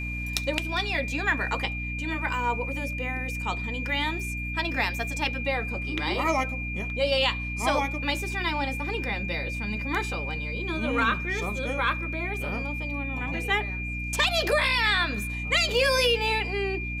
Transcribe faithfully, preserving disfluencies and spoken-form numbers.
There was one year, do you remember? Okay, do you remember, uh, what were those bears called? Honeygrams? Honeygrams, that's a type of bear cookie, right? I like them, yeah. Yeah, yeah, yeah. So I like them. My sister and I went as the Honeygram bears from the commercial one year. You know, the mm, rockers, the good. rocker bears? Yeah. I don't know if anyone remembers that. Teddy Grams! Thank you, Lee Newton!